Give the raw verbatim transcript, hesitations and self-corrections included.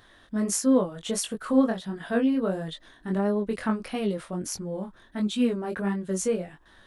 Mansour, just recall that unholy word, and I will become caliph once more, and you my Grand Vizier.